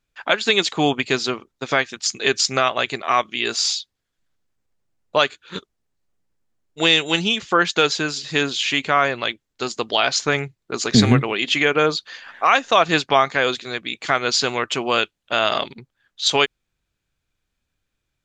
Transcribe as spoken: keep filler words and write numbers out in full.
I just think it's cool because of the fact that it's it's not like an obvious like when when he first does his his Shikai and like does the blast thing that's like similar to Hmm. what Ichigo does. I thought his Bankai was going to be kind of similar to what um Soy